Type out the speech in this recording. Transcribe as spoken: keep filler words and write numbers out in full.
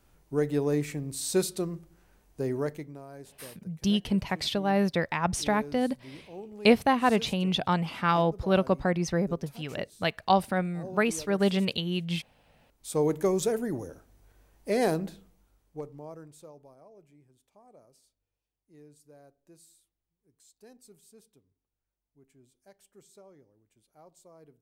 regulation system. They recognized that decontextualized or abstracted, if that had a change on how political parties were able to view it, like all from race, religion, age. So it goes everywhere. And what modern cell biology has taught us is that this extensive system, which is extracellular, which is outside of